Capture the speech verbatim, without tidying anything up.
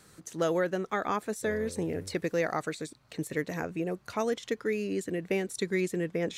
it's lower than our officers. And, you know, typically our officers are considered to have, you know, college degrees and advanced degrees and advanced